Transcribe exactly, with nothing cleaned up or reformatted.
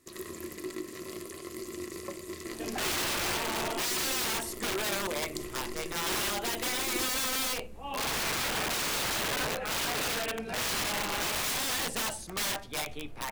Screwing, hunting all the day. There's a smart Yankee pack.